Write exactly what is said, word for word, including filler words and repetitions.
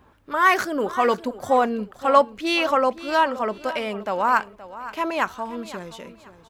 ไม่คือหนูเคารพทุกคนเคารพพี่เคารพเพื่อนเคารพตัวเองแต่ว่าแค่ไม่อยากเข้าห้องเฉย